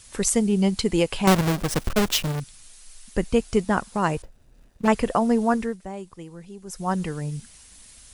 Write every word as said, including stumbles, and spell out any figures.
for sending into the academy was approaching, but Dick did not write, and I could only wonder vaguely where he was wandering.